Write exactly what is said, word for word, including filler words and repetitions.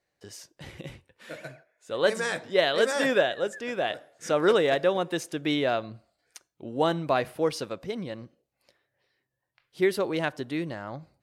this. So let's Amen. yeah, let's Amen. do that. Let's do that. So really, I don't want this to be um, won by force of opinion. Here's what we have to do now.